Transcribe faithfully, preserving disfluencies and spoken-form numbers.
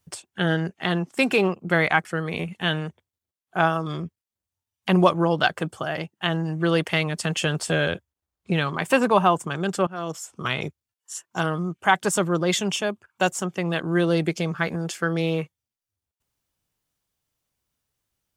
and and thinking very Act For Me and um and what role that could play, and really paying attention to, you know, my physical health, my mental health, my um, practice of relationship. That's something that really became heightened for me.